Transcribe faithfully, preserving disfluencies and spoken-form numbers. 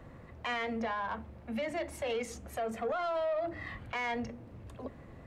and uh, Visit says, says hello, and